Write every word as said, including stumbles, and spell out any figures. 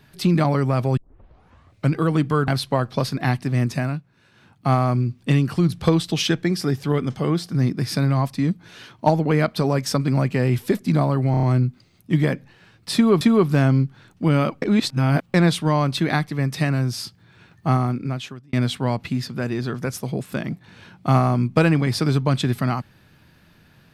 fifteen dollar level, an early bird NavSpark plus an active antenna. Um, it includes postal shipping, so they throw it in the post and they, they send it off to you. All the way up to like something like a fifty dollar one. You get two of two of them. Well, we used to N S R A W and two active antennas. Uh, I'm not sure what the N S R A W piece of that is or if that's the whole thing. Um, but anyway, so there's a bunch of different options.